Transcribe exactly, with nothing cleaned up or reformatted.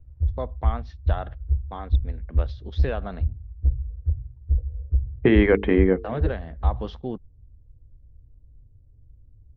उसको आप पाँच चार पाँच मिनट बस, उससे ज्यादा नहीं। ठीक है ठीक है। समझ रहे हैं आप उसको?